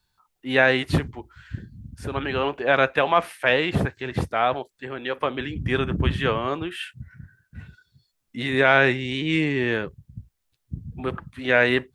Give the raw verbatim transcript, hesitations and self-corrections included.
E aí, tipo, se eu não me engano, era até uma festa que eles estavam, que reunia a família inteira depois de anos. E aí, e aí